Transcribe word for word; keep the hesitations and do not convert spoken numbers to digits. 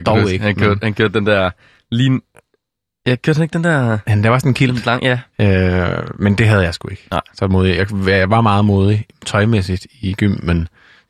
Dog ikke. Han kørte, han kørte den der lige... Jeg kørte han ikke den der... Han, der var sådan en kilt. Lang, ja. Øh, men det havde jeg sgu ikke. Nej. Så modig. Jeg, jeg var meget modig tøjmæssigt i gym, men